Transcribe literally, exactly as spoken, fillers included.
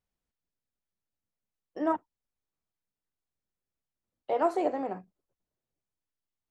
No, eh, no, sí, que termina.